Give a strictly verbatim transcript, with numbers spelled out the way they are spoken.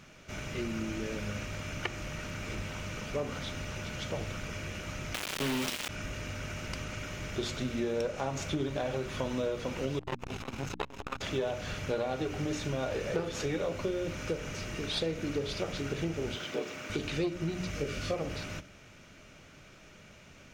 in, uh, in programma's, constanten. Mm. Dus die uh, aansturing eigenlijk van, uh, van onderzoek via de radiocommissie, maar interesseert ook... Uh, dat zei ik u straks in het begin van ons gesprek. Ik weet niet of Varmt